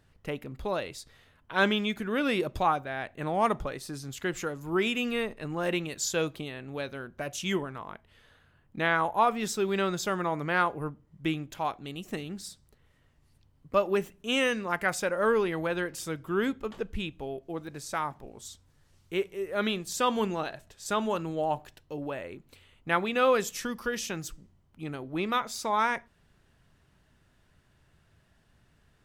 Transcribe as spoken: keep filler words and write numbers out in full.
taken place. I mean, you could really apply that in a lot of places in Scripture of reading it and letting it soak in, whether that's you or not. Now, obviously, we know in the Sermon on the Mount we're being taught many things. But within, like I said earlier, whether it's the group of the people or the disciples, it, it, I mean, someone left. Someone walked away. Now, we know as true Christians, you know, we might slack.